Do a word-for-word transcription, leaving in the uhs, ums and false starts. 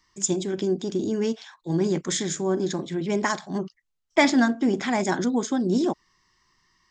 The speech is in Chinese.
钱就是给你弟弟，因为我们也不是说那种就是冤大头嘛。但是呢，对于他来讲，如果说你有